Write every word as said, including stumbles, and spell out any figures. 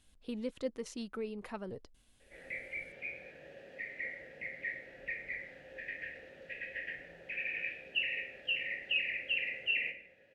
He lifted the sea-green coverlet.